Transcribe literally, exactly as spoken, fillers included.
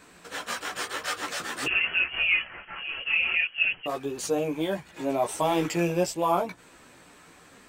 I'll do the same here, and then I'll fine tune this line.